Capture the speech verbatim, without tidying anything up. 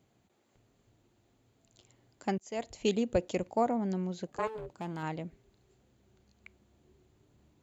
концерт филиппа киркорова на музыкальном канале